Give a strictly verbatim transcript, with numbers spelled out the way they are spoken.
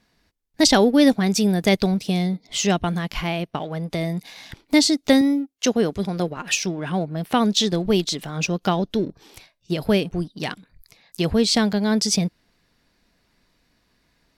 那小乌龟的环境呢，在冬天需要帮它开保温灯，但是灯就会有不同的瓦数，然后我们放置的位置，比方说高度也会不一样，也会像刚刚之前